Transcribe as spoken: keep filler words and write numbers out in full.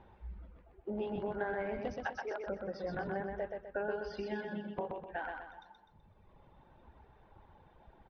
Ninguna de ellas ha sido profesionalmente producida ni publicada.